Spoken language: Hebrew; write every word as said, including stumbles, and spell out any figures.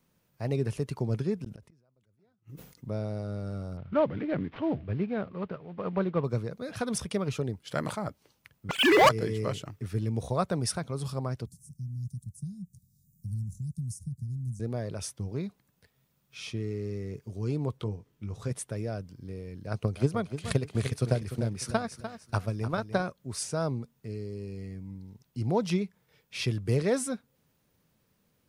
היה נגד אתלטיקו מדריד, לדעתי זה היה בגביע? לא, בליגה הם ניצחו. בליגה, לא יודע, בליגה בגביע. אחד המשחקים הראשונים. שתיים אחת. ולמחרת המשחק, לא זוכר מה הייתה תוצאה, אבל למחרת המשחק, זה מה היה סטורי, שרואים אותו לוחץ את היד לאנטואן גריזמן, חלק מחיצות היד לפני המשחק, אבל למטה הוא שם אימוג'י של ברז,